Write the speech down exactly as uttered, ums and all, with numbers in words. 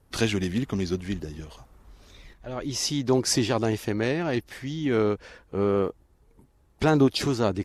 Très jolie ville, comme les autres villes d'ailleurs. Alors ici, donc, ces jardins éphémères, et puis euh, euh, plein d'autres choses à découvrir.